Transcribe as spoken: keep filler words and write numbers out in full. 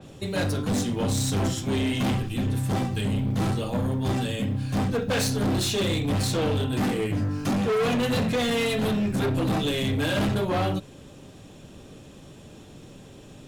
Matter, cause she was so sweet. A beautiful thing with a horrible name. The best of the shame, it's all in the game. When it came and crippled and lame, and the wild